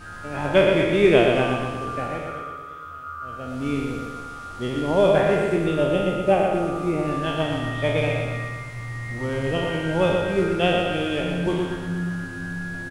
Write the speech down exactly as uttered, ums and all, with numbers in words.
حاجات كتيرة يعني بتاعت أغنيه، لأن هو بحس إن الأغاني بتاعته فيها نغم شجرة، ورغم إن هو كتير ناس بيحبوه